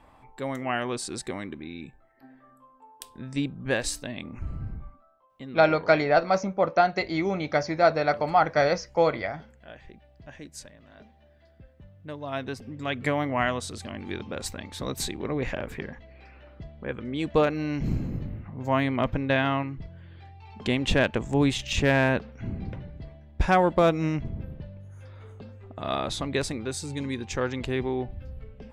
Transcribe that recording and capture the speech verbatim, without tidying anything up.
going wireless is going to be the best thing in the La localidad world. Más importante y única ciudad de la comarca es Coria. I hate, I hate saying that. No lie, this like going wireless is going to be the best thing. So let's see, what do we have here? We have a mute button, volume up and down, game chat to voice chat, power button. Uh, so I'm guessing this is going to be the charging cable.